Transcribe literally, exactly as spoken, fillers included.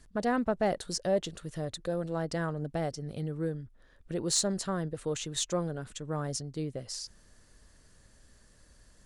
Madame Babette was urgent with her to go and lie down on the bed in the inner room, but it was some time before she was strong enough to rise and do this.